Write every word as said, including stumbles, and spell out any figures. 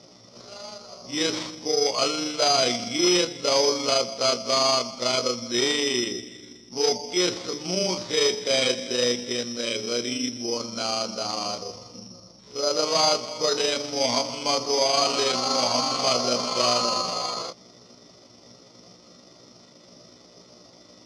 जिसको अल्लाह ये दौलत अता कर दे वो किस मुंह से कहते कि मैं गरीब व नादार हूँ। सलवात पढ़े मोहम्मद वाले मोहम्मद पर।